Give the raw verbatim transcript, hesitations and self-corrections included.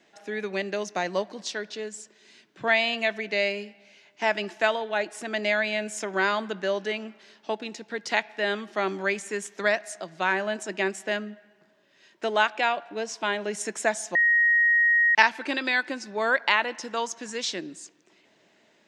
through the windows by local churches, praying every day, having fellow white seminarians surround the building, hoping to protect them from racist threats of violence against them. The lockout was finally successful. African Americans were added to those positions.